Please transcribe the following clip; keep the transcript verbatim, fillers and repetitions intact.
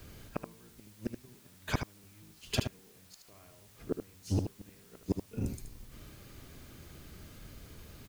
However, the legal and commonly used title and style remains Lord Mayor of London.